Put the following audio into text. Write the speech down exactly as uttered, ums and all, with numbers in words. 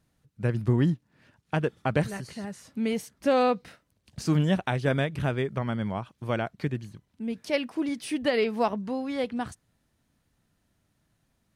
David Bowie à, à Bercy. La classe. Mais stop. Souvenir à jamais gravé dans ma mémoire. Voilà, que des bisous. Mais quelle coolitude d'aller voir Bowie avec Marcel.